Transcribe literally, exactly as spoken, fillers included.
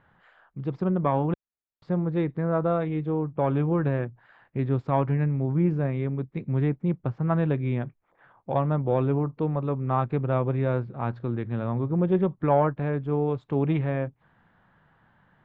जब से मैंने बाहुबली से मुझे इतने ज्यादा ये जो टॉलीवुड है, ये जो साउथ इंडियन मूवीज हैं, ये मुझे मुझे इतनी पसंद आने लगी हैं। और मैं बॉलीवुड तो मतलब ना के बराबर ही आज आजकल देखने लगा हूँ, क्योंकि मुझे जो प्लॉट है, जो स्टोरी है।